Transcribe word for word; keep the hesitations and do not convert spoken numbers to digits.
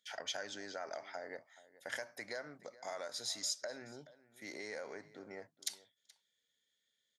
مش مش عايزه يزعل او حاجه، فخدت جنب على اساس يسالني في ايه او ايه الدنيا.